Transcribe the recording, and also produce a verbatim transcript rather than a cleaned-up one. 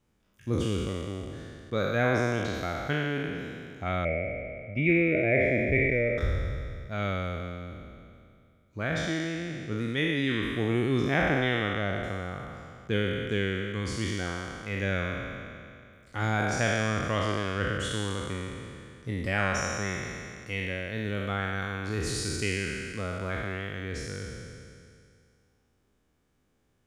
Look, but that was five hundred. Uh, dealer actually picked up uh, last year, or maybe the year before. It was after Near My God come out. Their their most recent album, and uh, I just happened to run across it in a record store looking in Dallas, I think, and uh, ended up buying that one. It's just a standard uh, black man, I guess. Uh,